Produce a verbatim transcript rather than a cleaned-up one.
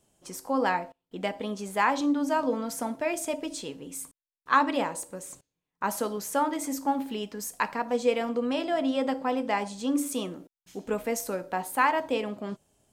escolar e da aprendizagem dos alunos são perceptíveis. Abre aspas. A solução desses conflitos acaba gerando melhoria da qualidade de ensino, o professor passar a ter um contato